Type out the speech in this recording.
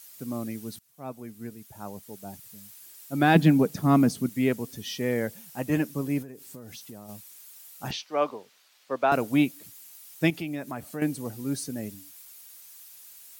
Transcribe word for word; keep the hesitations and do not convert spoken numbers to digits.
testimony was probably really powerful back then. Imagine what Thomas would be able to share. I didn't believe it at first, y'all. I struggled for about a week thinking that my friends were hallucinating.